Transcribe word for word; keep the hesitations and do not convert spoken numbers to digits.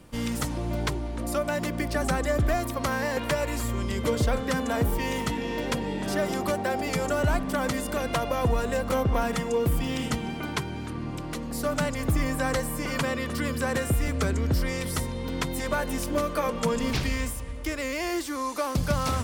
So many pictures I dey paint for my head. Very soon you go shock them like feet. Sure you go tell me you know like Travis Scott about Wale go party wo fee. So many things I dey see, many dreams I dey see, pẹ̀lú trips. Tí bá ti smoke up money peace, kí ni issue gangan?